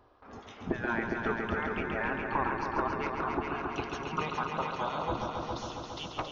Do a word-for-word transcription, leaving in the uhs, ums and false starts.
La estructura mineral corresponde a una techumbre acuartelada.